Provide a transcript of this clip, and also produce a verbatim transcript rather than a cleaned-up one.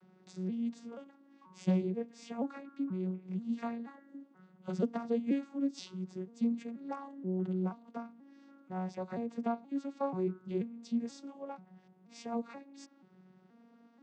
这一次，谁的小凯并没有离开老屋，而是带着岳父的妻子竞选老屋的老大。那小凯知道又是发挥演技的时候了。小凯